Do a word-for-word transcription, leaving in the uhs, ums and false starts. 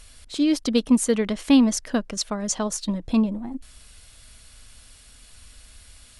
She used to be considered a famous cook as far as Helston opinion went.